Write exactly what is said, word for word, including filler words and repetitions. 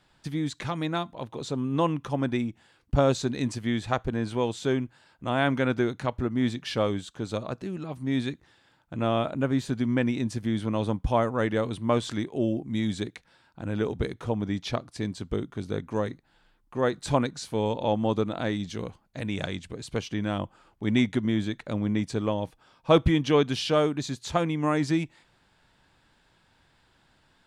interviews coming up. I've got some non-comedy person interviews happening as well soon, and I am going to do a couple of music shows because I, I do love music, and uh, I never used to do many interviews when I was on Pirate Radio. It was mostly all music and a little bit of comedy chucked in to boot because they're great, great tonics for our modern age, or any age, but especially now. We need good music and we need to laugh. Hope you enjoyed the show. This is Tony Morazy.